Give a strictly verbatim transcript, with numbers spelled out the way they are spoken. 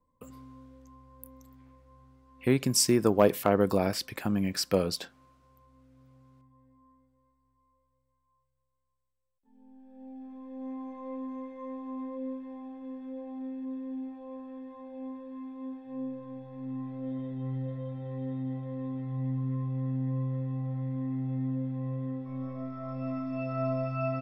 Here you can see the white fiberglass becoming exposed.